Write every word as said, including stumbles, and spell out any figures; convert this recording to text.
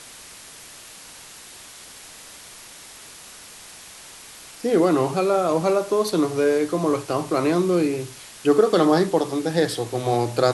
Sí, bueno, ojalá, ojalá todo se nos dé como lo estamos planeando y yo creo que lo más importante es eso, como tratar